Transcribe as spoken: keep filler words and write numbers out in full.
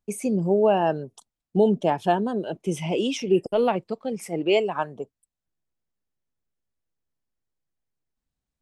تحسي ان هو ممتع، فاهمه؟ ما بتزهقيش، وبيطلع الطاقه السلبيه اللي عندك.